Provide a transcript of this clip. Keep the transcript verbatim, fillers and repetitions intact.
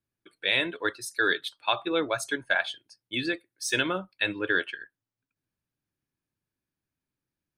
Banned or discouraged popular Western fashions, music, cinema, and literature.